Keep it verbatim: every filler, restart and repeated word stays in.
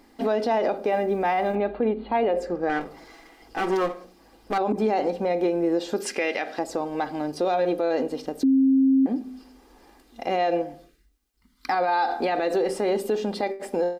Ich wollte halt auch gerne die Meinung der Polizei dazu hören. Also, warum die halt nicht mehr gegen diese Schutzgelderpressungen machen und so, aber die wollten sich dazu ähm, aber ja, bei so essayistischen Texten